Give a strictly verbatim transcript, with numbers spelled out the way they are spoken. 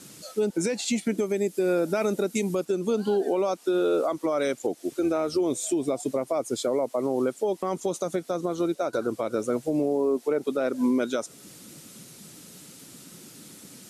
În zece cincisprezece minute au venit, dar între timp bătând vântul, a luat amploare focul. Când a ajuns sus la suprafață și au luat panourile foc, am fost afectați majoritatea din partea asta, că fumul, curentul de aer mergea.